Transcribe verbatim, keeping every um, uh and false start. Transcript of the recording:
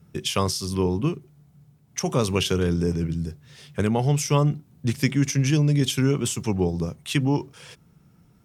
şanssızlığı oldu. Çok az başarı elde edebildi. Yani Mahomes şu an ligdeki üçüncü yılını geçiriyor ve Super Bowl'da. Ki bu